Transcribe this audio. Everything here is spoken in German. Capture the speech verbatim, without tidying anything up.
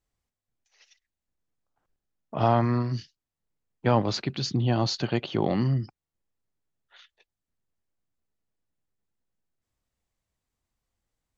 Ähm, ja, was gibt es denn hier aus der Region?